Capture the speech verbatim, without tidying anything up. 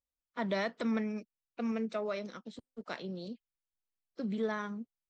ada temen temen cowok yang aku suka ini tuh bilang